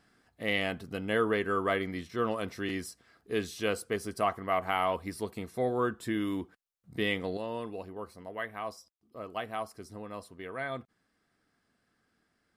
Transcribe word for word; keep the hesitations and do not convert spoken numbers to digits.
And the narrator writing these journal entries is just basically talking about how he's looking forward to being alone while he works on the White House uh, lighthouse because no one else will be around.